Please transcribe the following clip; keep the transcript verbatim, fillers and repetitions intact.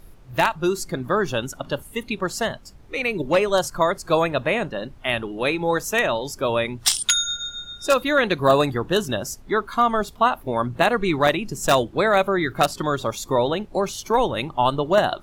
That boosts conversions up to fifty percent, meaning way less carts going abandoned and way more sales going... So if you're into growing your business, your commerce platform better be ready to sell wherever your customers are scrolling or strolling on the web.